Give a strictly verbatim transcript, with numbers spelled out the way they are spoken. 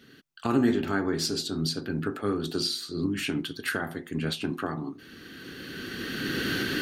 Automated highway systems have been proposed as a solution to the traffic congestion problem.